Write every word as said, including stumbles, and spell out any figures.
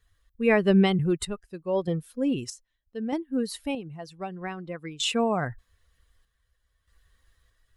We are the men who took the golden fleece, the men whose fame has run round every shore.